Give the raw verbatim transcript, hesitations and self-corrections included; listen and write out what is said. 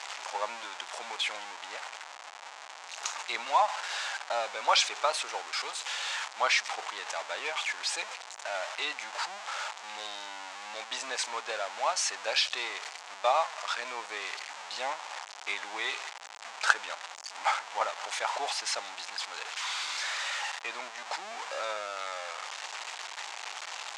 programme de, de promotion immobilière. Et moi, euh, ben moi je fais pas ce genre de choses. Moi je suis propriétaire bailleur, tu le sais, euh, et du coup mon, mon business model à moi c'est d'acheter bas, rénover bien et louer très bien. Voilà, pour faire court, c'est ça mon business model. Et donc du coup, euh,